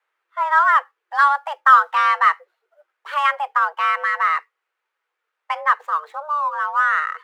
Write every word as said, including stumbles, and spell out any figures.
เคยต้องแบบเราติดต่อแกแบบพยายามติดต่อแกมาแบบเป็นแบบสองชั่วโมงแล้วอ่ะ